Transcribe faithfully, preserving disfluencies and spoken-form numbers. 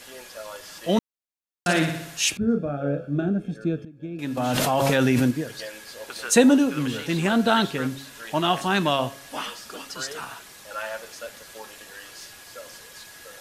Ohne spürbare, manifestierte Gegenwart auch erleben wirst. Zehn Minuten den Herrn danken und auf einmal, wow, Gott ist da.